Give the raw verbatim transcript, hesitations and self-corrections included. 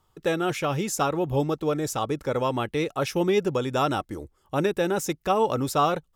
તેના શાહી સાર્વભૌમત્વને સાબિત કરવા માટે અશ્વમેધ બલિદાન આપ્યું અને તેના સિક્કાઓ અનુસાર